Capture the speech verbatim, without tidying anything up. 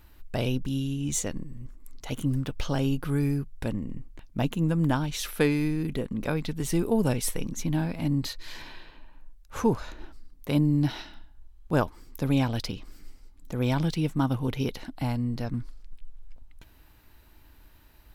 babies and taking them to playgroup and making them nice food and going to the zoo, all those things, you know. And whew, then, well, the reality, the reality of motherhood hit. And um,